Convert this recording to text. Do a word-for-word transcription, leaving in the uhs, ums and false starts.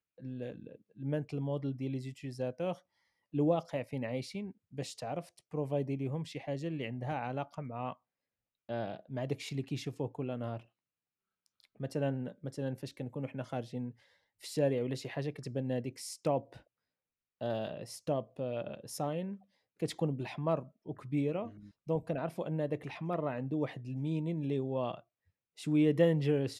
المنتل موديل ديال لي زوتيليزاتور الواقع فين عايشين، باش تعرف تبروفايدي ليهم شي حاجه اللي عندها علاقه مع آه مع داكشي اللي كيشوفوه كل نهار. مثلا مثلا فاش كنكونوا حنا خارجين في الشارع ولا شي حاجه كتبان هذيك ستوب ستوب ساين كتكون بالاحمر وكبيره، دونك كنعرفوا ان داك الاحمر راه عنده واحد المينين اللي هو شويه دانجرس،